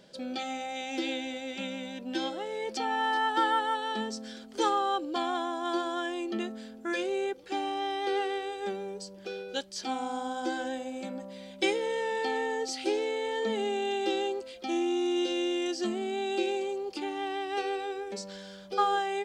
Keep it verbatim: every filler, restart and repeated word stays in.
Midnight as the mind repairs, the time is healing, easing cares. I